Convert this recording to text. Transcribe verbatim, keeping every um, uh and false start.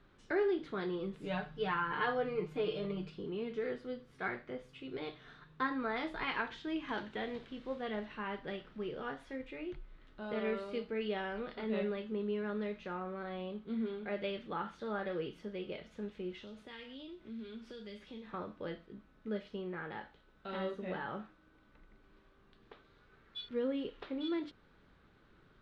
Early twenties. Yeah. Yeah, I wouldn't say any teenagers would start this treatment unless I actually have done people that have had like weight loss surgery uh, that are super young and okay. then like maybe around their jawline mm-hmm. or they've lost a lot of weight so they get some facial sagging. Mm-hmm. So this can help with lifting that up oh, as okay. well. Really, pretty much